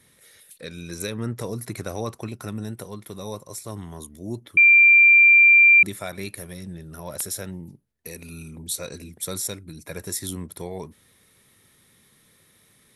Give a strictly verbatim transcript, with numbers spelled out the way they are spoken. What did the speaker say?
اللي زي ما انت قلت كده، هو كل الكلام اللي انت قلته دوت اصلا مظبوط. ضيف عليه كمان ان هو اساسا المس- المسلسل بالثلاثة سيزون بتوعه